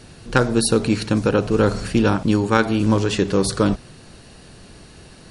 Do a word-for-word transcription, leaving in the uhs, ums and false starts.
W tak wysokich temperaturach chwila nieuwagi i może się to skończyć.